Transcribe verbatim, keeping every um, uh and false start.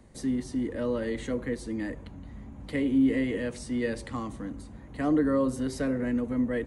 C C L A showcasing at K E A F C S conference. Calendar Girl is this Saturday, November eighth.